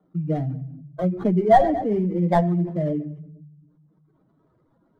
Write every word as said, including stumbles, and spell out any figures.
Then, and so the other thing is I want to say,